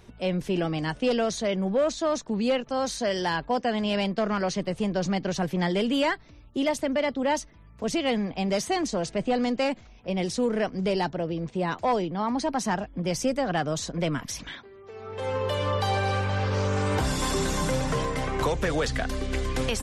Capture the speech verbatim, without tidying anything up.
En Filomena, cielos eh, nubosos, cubiertos, eh, la cota de nieve en torno a los setecientos metros al final del día y las temperaturas pues siguen en descenso, especialmente en el sur de la provincia. Hoy no vamos a pasar de siete grados de máxima. COPE Huesca.